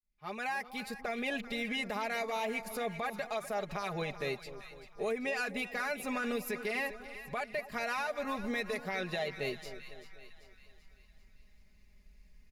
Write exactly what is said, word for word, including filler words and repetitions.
हमरा किछु तमिल टीवी धारावाहिकसँ बड्ड असरधा होइत अछि। ओहिमे अधिकांश मनुष्यकेँ बड्ड खराब रूपमे देखाओल जाइत अछि।